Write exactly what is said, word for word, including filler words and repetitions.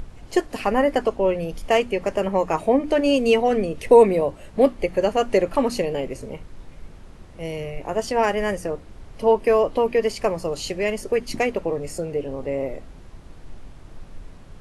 ちょっと離れたところに行きたいっていう方の方が本当に日本に興味を持ってくださってるかもしれないですね。えー、私はあれなんですよ。東京、東京でしかもそう渋谷にすごい近いところに住んでるので、